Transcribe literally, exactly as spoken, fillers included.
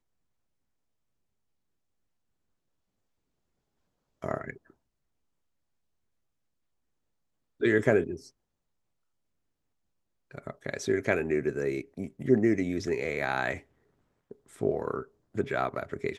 All right. So you're kind of just okay. So you're kind of new to the you're new to using A I for the job application.